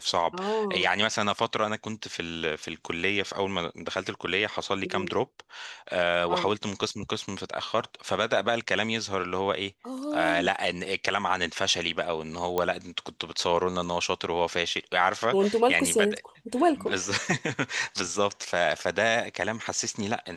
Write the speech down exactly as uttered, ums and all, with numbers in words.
صعب. اه. يعني مثلا أنا فتره انا كنت في ال... في الكليه، في اول ما دخلت الكليه حصل لي كام مم. دروب. آه اه. وحاولت من قسم لقسم فتاخرت، فبدا بقى الكلام يظهر اللي هو ايه. آه اه. لا، ان الكلام عن الفشلي بقى، وان هو لا انتوا كنتوا بتصوروا لنا ان هو شاطر وهو فاشل، عارفه. وانتوا مالكوا يعني بدا. سيادتكم، انتوا مالكوا. بز- بالظبط. ف... فده كلام حسسني لا،